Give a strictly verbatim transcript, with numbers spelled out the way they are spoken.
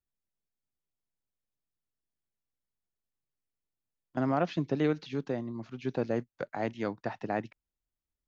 انا ما اعرفش انت ليه قلت جوتا، يعني المفروض جوتا لعيب عادي او تحت العادي.